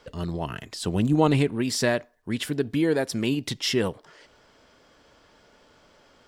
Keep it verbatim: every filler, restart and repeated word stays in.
unwind. So when you want to hit reset, reach for the beer that's made to chill.